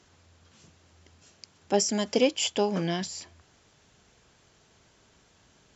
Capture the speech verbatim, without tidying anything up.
посмотреть что у нас